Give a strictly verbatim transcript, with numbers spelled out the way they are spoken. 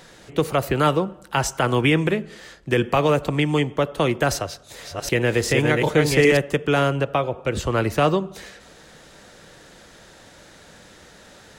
fraccionado hasta noviembre del pago de estos mismos impuestos y tasas. Quienes deseen acogerse a este plan de pagos personalizado